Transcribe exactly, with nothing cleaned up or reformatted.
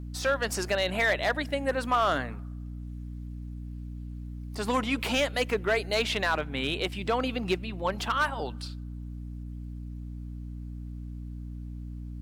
servants is going to inherit everything that is mine. He says, Lord, you can't make a great nation out of me if you don't even give me one child.